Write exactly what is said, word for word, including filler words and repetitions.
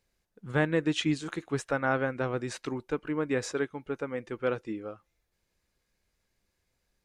Venne deciso che questa nave andava distrutta prima di essere completamente operativa.